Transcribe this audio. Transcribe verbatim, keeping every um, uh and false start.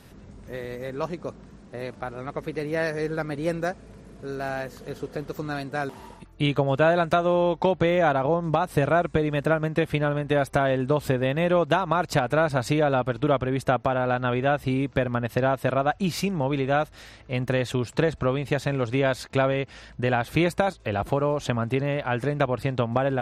Eh, es lógico, eh, para una confitería es la merienda la, el sustento fundamental. Y como te ha adelantado COPE, Aragón va a cerrar perimetralmente finalmente hasta el doce de enero. Da marcha atrás así a la apertura prevista para la Navidad y permanecerá cerrada y sin movilidad entre sus tres provincias en los días clave de las fiestas. El aforo se mantiene al treinta por ciento en bares.